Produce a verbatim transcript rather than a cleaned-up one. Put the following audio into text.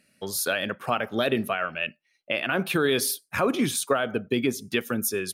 uh, in a product-led environment. And I'm curious, how would you describe the biggest differences